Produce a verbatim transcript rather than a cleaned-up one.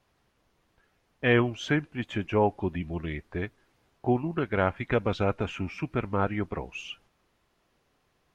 È un semplice gioco di monete con una grafica basata su Super Mario Bros.